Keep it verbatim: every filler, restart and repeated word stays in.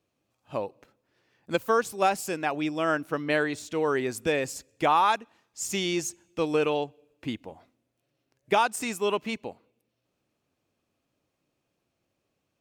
hope. And the first lesson that we learn from Mary's story is this: God sees the little people. God sees little people.